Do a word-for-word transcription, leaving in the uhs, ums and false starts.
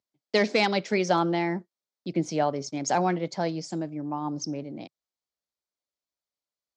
there's family trees on there. You can see all these names. I wanted to tell you some of your mom's maiden name.